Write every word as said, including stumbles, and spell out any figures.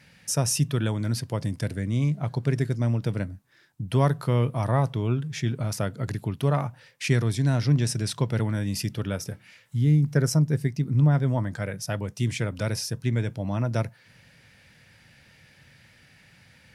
Sa siturile unde nu se poate interveni acoperite cât mai multă vreme. Doar că aratul și asta, agricultura și eroziunea ajunge să descopere unele din siturile astea. E interesant, efectiv, nu mai avem oameni care să aibă timp și răbdare să se plimbe de pomană, dar